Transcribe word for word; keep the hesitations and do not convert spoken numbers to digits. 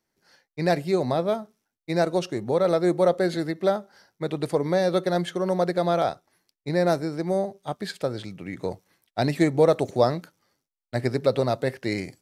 Είναι αργή ομάδα, είναι αργός και ο Ιμπόρα. Δηλαδή, ο Ιμπόρα παίζει δίπλα με τον Ντεφορμέ εδώ και ένα μισή χρόνο ο Μάντι Καμαρά. Είναι ένα δίδυμο απίστευτα δυσλειτουργικό. Αν είχε ο Ιμπόρα του Χουάνκ, να έχει δίπλα του ένα παίχτη